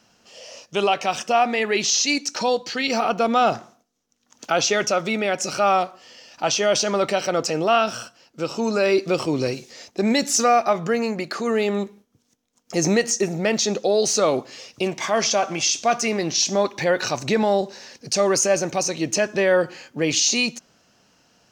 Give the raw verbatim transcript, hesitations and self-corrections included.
V'lakachta me'reshit kol pri ha'adama asher tavi me'artzecha asher Hashem Elokecha noten lach v'chulei v'chulei. The mitzvah of bringing bikurim is, mitz, is mentioned also in Parshat Mishpatim in Shmot Perek Chav Gimel. The Torah says in Pasuk Yud Tet there, Reshit